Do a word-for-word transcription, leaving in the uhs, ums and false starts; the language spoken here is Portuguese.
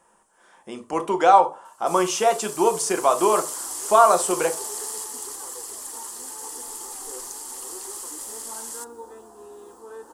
Em Portugal, a manchete do Observador fala sobre a...